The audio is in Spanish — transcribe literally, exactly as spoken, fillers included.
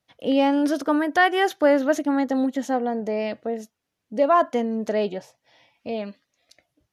Y en sus comentarios, pues básicamente muchos hablan de, pues, debaten entre ellos. Eh,